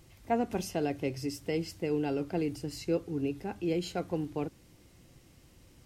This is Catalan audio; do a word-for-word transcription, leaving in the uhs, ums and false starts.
Cada parcel·la que existeix té una localització única i això comporta